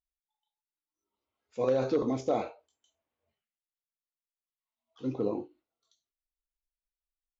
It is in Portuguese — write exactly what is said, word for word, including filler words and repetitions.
Fala aí, Arthur, como está? Tranquilão.